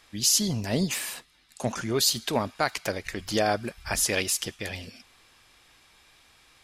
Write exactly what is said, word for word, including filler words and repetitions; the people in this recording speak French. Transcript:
Celui-ci, naïf, conclut aussitôt un pacte avec le diable à ses risques et périls.